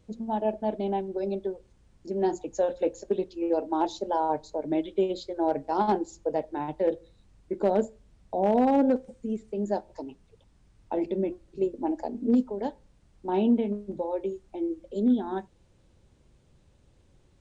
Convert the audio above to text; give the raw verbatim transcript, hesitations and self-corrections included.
మాట్లాడుతున్నారు, నేను I'm going in to gymnastics or flexibility or martial arts or meditation or dance for that matter, because all of these things are connected. Ultimately manaku anni kuda mind and body and any art